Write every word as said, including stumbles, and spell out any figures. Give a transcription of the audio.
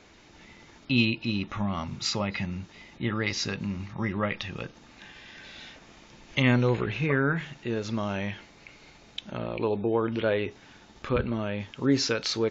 E E prom, so I can erase it and rewrite to it. And over here is my uh, little board that I put my reset switch